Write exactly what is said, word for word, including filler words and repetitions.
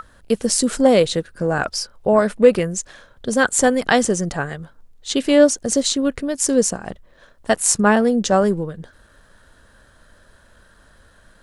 if the souffle should collapse, or if Wiggins does not send the ices in time. She feels as if she would commit suicide, that smiling, jolly woman.